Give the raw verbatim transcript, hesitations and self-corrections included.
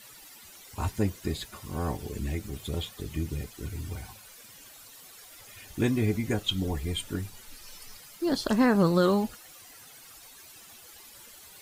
I think this Carl enables us to do that really well. Linda, have you got some more history? Yes, I have a little.